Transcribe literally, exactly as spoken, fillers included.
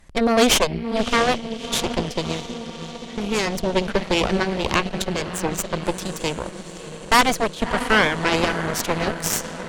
Immolation, you call it? She continued, her hands moving quickly among the appurtenances of the tea table. That is what you prefer, my young Mister Noakes.